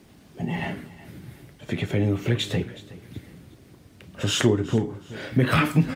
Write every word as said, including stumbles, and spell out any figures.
Men ja, så fik jeg fat i noget flextape. Så slog det på med kraften.